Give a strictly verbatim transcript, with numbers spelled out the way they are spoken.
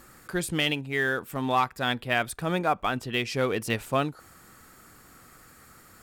Chris Manning here from Locked On Cavs. Coming up on today's show, it's a fun